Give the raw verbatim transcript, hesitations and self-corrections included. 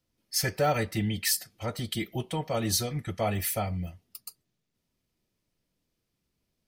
Cet art était mixte, pratiqué autant par les hommes que par les femmes.